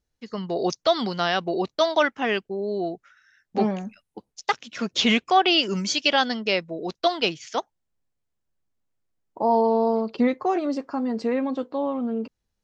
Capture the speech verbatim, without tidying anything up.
지금 뭐 어떤 문화야? 뭐 어떤 걸 팔고, 뭐 응. 딱히 그 길거리 음식이라는 게 뭐 어떤 게 있어? 어, 길거리 음식 하면 제일 먼저 떠오르는 게